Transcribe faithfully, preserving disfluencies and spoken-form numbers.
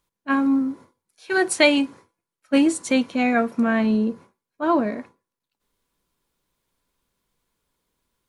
Um, he would say, please take care of my flower.